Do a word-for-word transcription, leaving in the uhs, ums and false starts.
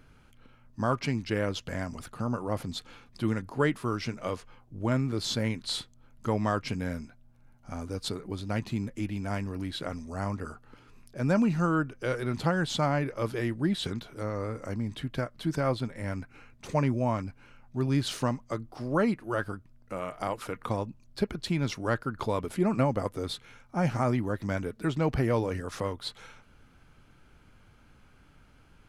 marching jazz band with Kermit Ruffins doing a great version of When the Saints Go Marching In. Uh, that's a, it was a nineteen eighty-nine release on Rounder. And then we heard uh, an entire side of a recent, uh, I mean two, two thousand twenty-one release from a great record uh, outfit called Tipitina's Record Club. If you don't know about this, I highly recommend it. There's no payola here, folks.